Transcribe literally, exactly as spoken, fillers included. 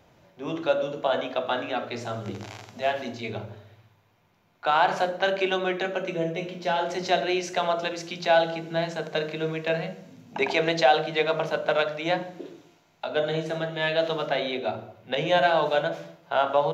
दूध का दूध, पानी का पानी आपके सामने, ध्यान दीजिएगा। कार सत्तर किलोमीटर प्रति घंटे की चाल से चल रही है, इसका मतलब इसकी चाल कितना है, सत्तर किलोमीटर है। देखिए हमने चाल की जगह पर सत्तर रख दिया। अगर नहीं समझ में आएगा तो बताइएगा, नहीं आ रहा होगा ना, हाँ बहुत